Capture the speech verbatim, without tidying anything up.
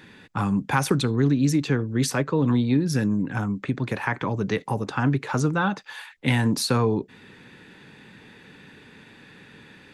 Um, passwords are really easy to recycle and reuse, and um, people get hacked all the day, all the time because of that. And so